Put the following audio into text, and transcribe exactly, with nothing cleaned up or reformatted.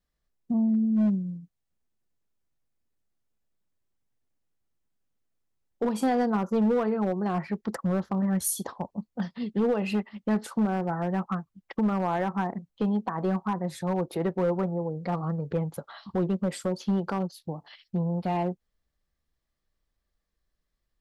嗯，我现在在脑子里默认我们俩是不同的方向系统。如果是要出门玩的话，出门玩的话，给你打电话的时候，我绝对不会问你我应该往哪边走，我一定会说，请你告诉我你应该